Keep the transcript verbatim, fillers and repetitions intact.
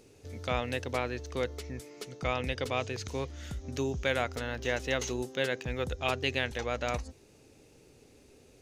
निकालने के बाद इसको निकालने के बाद इसको धूप पे रख लेना। जैसे आप धूप पे रखेंगे तो आधे घंटे बाद आप